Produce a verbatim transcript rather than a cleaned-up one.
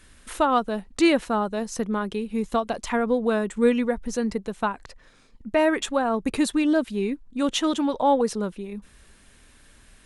"Father, dear father," said Maggie, who thought that terrible word really represented the fact, "bear it well, because we love you. Your children will always love you."